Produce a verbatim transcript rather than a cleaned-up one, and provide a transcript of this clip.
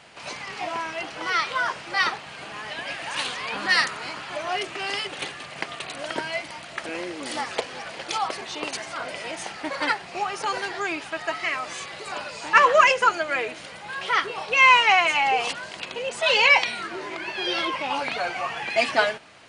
What is on the roof of the house? Oh, what is on the roof? Cat. Yay! Can you see it? Let's go.